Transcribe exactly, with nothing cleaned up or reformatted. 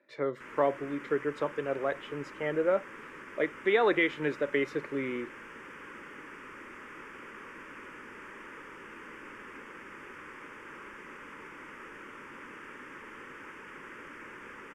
have probably triggered something at Elections Canada. Like, the allegation is that basically